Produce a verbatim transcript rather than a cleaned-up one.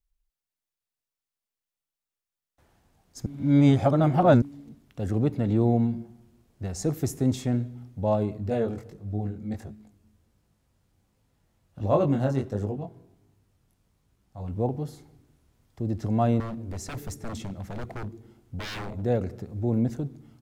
حاولنا محقق تجربتنا اليوم the surface tension by direct ball method. الغرض من هذه التجربة أو البربس to determine the surface tension of a liquid by direct ball method